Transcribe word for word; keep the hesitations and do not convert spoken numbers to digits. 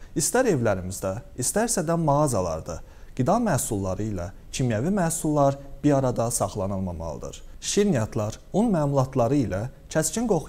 İstər evlərimizdə, istərsə də mağazalarda qida məhsulları ilə kimyəvi məhsullar bir arada saxlanılmamalıdır. Şirniyyatlar un məmulatları ilə kəskin qoxu